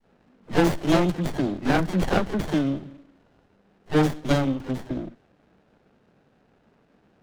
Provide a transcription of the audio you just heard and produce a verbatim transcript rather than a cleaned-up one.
verse one through two. Matthew chapter two, verse one through two.